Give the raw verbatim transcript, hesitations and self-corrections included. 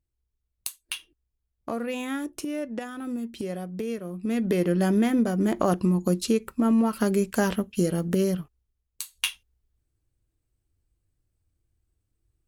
Oringa tye dano me pyera abiro me bedo lamemba me ot moko cik ma mwakagi kato pyera abiro.